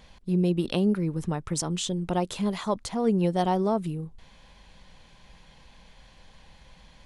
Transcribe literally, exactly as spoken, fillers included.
You may be angry with my presumption, but I can't help telling you that I love you.